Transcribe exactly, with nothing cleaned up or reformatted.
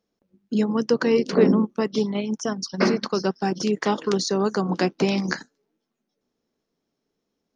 Iyo modoka yari itwawe n'umupadiri nari nsanzwe nzi witwaga Padiri Carlos wabaga mu Gatenga